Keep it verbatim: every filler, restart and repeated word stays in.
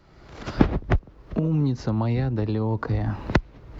умница моя далекая